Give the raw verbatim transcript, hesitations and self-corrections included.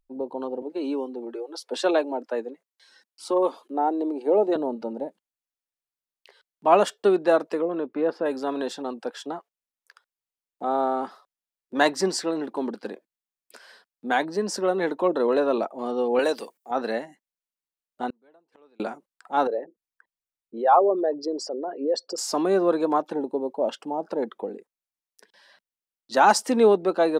ಆಗಬೇಕು ಅನ್ನೋದ್ರ ಬಗ್ಗೆ ಈ ಒಂದು ವಿಡಿಯೋನ ಸ್ಪೆಷಲ್ ಆಗಿ ಮಾಡ್ತಾ ಇದ್ದೀನಿ. ಸೊ ನಾನು ನಿಮಗೆ ಹೇಳೋದೇನು ಅಂತಂದರೆ, ಭಾಳಷ್ಟು ವಿದ್ಯಾರ್ಥಿಗಳು ನೀವು ಪಿ ಎಸ್ ಐ ಎಕ್ಸಾಮಿನೇಷನ್ ಅಂದ ತಕ್ಷಣ ಮ್ಯಾಗ್ಝಿನ್ಸ್ಗಳನ್ನ ಹಿಡ್ಕೊಂಡ್ಬಿಡ್ತೀರಿ. ಮ್ಯಾಗ್ಝಿನ್ಸ್ಗಳನ್ನು ಹಿಡ್ಕೊಳ್ರಿ, ಒಳ್ಳೇದಲ್ಲ, ಅದು ಒಳ್ಳೇದು, ಆದರೆ ನಾನು ಬೇಡ ಅಂತ ಹೇಳೋದಿಲ್ಲ. ಆದರೆ ಯಾವ ಮ್ಯಾಗ್ಝಿನ್ಸನ್ನು ಎಷ್ಟು ಸಮಯದವರೆಗೆ ಮಾತ್ರ ಹಿಡ್ಕೋಬೇಕು ಅಷ್ಟು ಮಾತ್ರ ಇಟ್ಕೊಳ್ಳಿ. ಜಾಸ್ತಿ ನೀವು ಓದಬೇಕಾಗಿರೋ